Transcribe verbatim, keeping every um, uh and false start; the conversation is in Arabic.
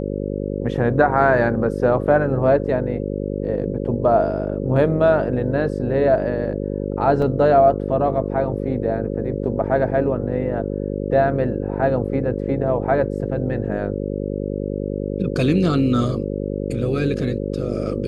مش هندعها يعني، بس هو فعلا الهوايات يعني بتبقى مهمة للناس اللي هي عايزة تضيع وقت فراغها في حاجة مفيدة يعني. فدي بتبقى حاجة حلوة ان هي تعمل حاجة مفيدة تفيدها وحاجة تستفاد منها يعني. طب كلمني عن الهواية اللي كانت